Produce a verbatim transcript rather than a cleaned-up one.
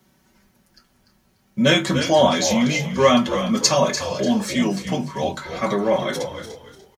No Comply's unique brand of metallic, horn-fueled punk rock had arrived.